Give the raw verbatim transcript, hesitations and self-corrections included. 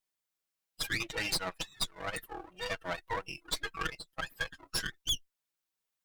Three days after his arrival, a nearby body was liberated by federal troops.